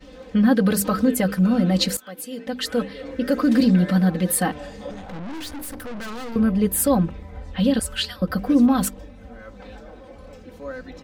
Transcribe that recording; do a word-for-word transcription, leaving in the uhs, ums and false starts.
Надо бы распахнуть окно, иначе вспотею так, что никакой грим не понадобится. Помощница колдовала над лицом, а я размышляла, какую маску.